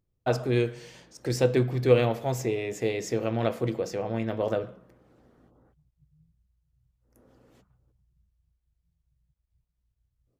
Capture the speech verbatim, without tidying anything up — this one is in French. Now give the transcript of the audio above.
Ah, ce que, ce que ça te coûterait en France, c'est c'est- c'est vraiment la folie, quoi. C'est vraiment inabordable.